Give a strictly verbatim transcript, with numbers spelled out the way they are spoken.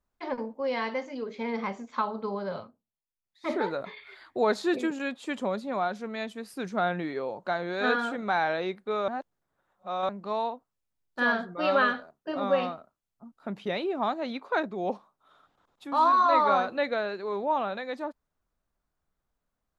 很贵啊，但是有钱人还是超多的。是的，我是就是去重庆玩，顺便去四川旅游，感觉去嗯买了一个呃蛋糕，叫什嗯，贵吗？么？贵不贵？嗯、很便宜，好像才一块多，就是那个哦，那个我忘了那个叫。